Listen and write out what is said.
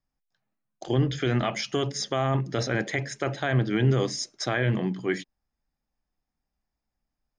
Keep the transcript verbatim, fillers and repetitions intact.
Grund für den Absturz war, dass eine Textdatei mit Windows Zeilenumbrüchen